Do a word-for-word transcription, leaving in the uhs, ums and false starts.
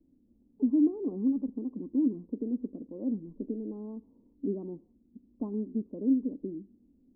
es humano, es una persona como tú, no es que tiene superpoderes, no es que tiene nada, digamos, tan diferente a ti.